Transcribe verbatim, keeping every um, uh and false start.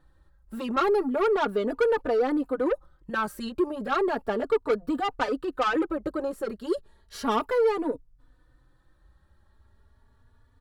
విమానంలో నా వెనుకున్న ప్రయాణీకుడు నా సీటు మీద నా తలకు కొద్దిగా పైకి కాళ్ళు పెట్టుకునేసరికి షాకయ్యాను.